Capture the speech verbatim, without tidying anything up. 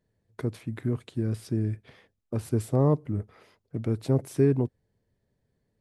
cas de figure qui est assez, assez simple. Eh ben, tiens, tu sais, notre